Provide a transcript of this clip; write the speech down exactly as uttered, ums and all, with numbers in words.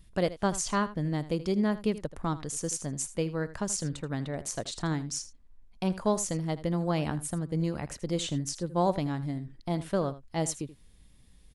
but it thus happened that they did not give the prompt assistance they were accustomed to render at such times, and Coulson had been away on some of the new expeditions devolving on him and Philip, as